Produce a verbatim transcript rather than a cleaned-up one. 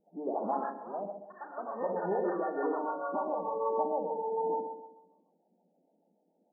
như là đó nó muốn đi ra vậy không không không